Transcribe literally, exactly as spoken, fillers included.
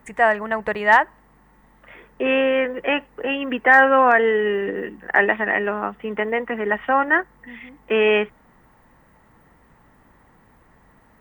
¿Visita de alguna autoridad? Eh, he, he invitado al, a, las, a los intendentes de la zona. Uh-huh. eh,